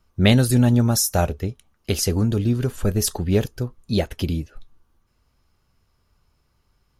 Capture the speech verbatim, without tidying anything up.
Menos de un año más tarde, el segundo libro fue descubierto y adquirido.